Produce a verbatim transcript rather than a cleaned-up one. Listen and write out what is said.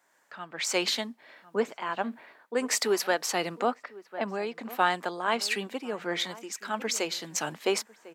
Conversation with Adam, links to his website and book, and where you can find the live stream video version of these conversations on Facebook.